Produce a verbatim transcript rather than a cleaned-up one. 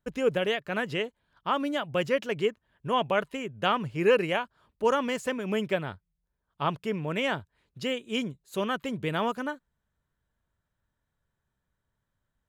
ᱯᱟᱹᱛᱭᱟᱹᱣ ᱫᱟᱲᱮᱭᱟᱜ ᱠᱟᱱᱟ ᱡᱮ ᱟᱢ ᱤᱧᱟᱹᱜ ᱵᱟᱡᱮᱴ ᱞᱟᱹᱜᱤᱫ ᱱᱚᱶᱟ ᱵᱟᱹᱲᱛᱤ ᱫᱟᱢ ᱦᱤᱨᱟᱹ ᱨᱮᱭᱟᱜ ᱯᱚᱨᱟᱢᱮᱥᱮᱢ ᱤᱢᱟᱹᱧ ᱠᱟᱱᱟ ? ᱟᱢ ᱠᱤᱢ ᱢᱚᱱᱮᱭᱟ ᱡᱮ ᱤᱧ ᱥᱳᱱᱟ ᱛᱮᱧ ᱵᱮᱱᱟᱣ ᱟᱠᱟᱱᱟ ?